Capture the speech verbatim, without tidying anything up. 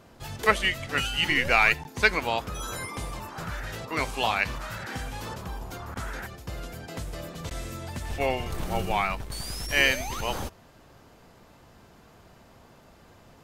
First, you, first, you need to die. Second of all, we're gonna fly. For a while. And, well...